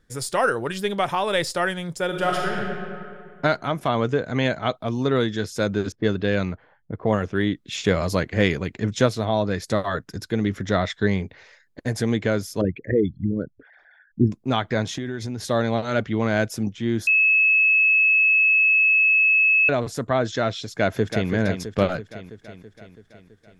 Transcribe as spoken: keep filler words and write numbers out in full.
as a starter. What did you think about Holiday starting instead of Josh Green? I, I'm fine with it. I mean, I, I literally just said this the other day on the Corner Three show. I was like, hey, like if Justin Holiday starts, it's going to be for Josh Green. And so because like, hey, you want these knockdown shooters in the starting lineup, you want to add some juice. I was surprised Josh just got fifteen, got fifteen minutes, fifteen, but fifteen, fifteen, fifteen, fifteen, fifteen, fifteen.